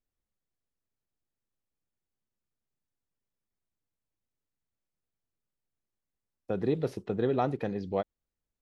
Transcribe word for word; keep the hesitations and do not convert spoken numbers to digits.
تدريب، بس التدريب اللي عندي كان اسبوعين.